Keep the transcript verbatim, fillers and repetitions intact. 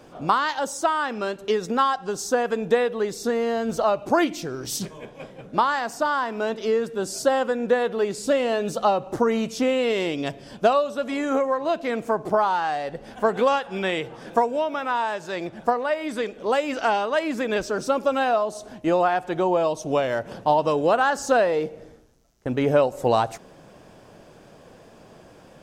My assignment is not the seven deadly sins of preachers. My assignment is the seven deadly sins of preaching. Those of you who are looking for pride, for gluttony, for womanizing, for lazy, lazy, uh, laziness or something else, you'll have to go elsewhere. Although what I say can be helpful, I try.